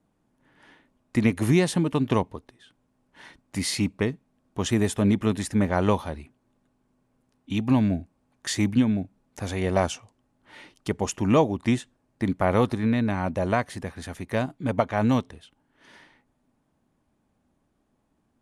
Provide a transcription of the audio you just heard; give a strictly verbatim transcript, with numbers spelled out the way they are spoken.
Την εκβίασε με τον τρόπο της. Της είπε πως είδε στον ύπνο της τη μεγαλόχαρη. «Ύπνο μου, ξύπνιο μου, θα σε γελάσω». Και πως του λόγου της την παρότρινε να ανταλλάξει τα χρυσαφικά με μπακανότες.